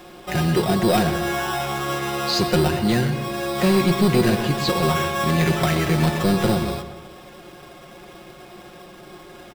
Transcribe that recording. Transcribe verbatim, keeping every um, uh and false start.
dan doa-doa. Setelahnya, kayu itu dirakit seolah menyerupai remote control.